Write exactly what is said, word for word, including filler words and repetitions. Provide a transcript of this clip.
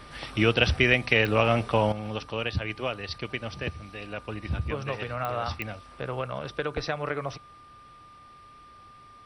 y otras piden que lo hagan con los colores habituales. ¿Qué opina usted de la politización? Pues no de, opino nada, final? Pero bueno, espero que seamos reconocidos.